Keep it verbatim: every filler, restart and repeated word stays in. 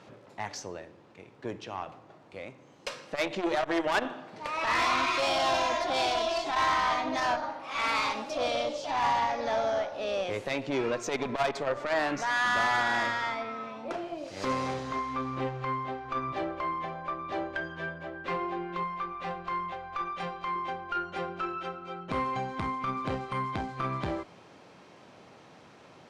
Excellent. Okay, good job. Okay. Thank you, everyone. Thank you, Teacher No and Teacher Louis. Okay, thank you. Let's say goodbye to our friends. Bye. Bye.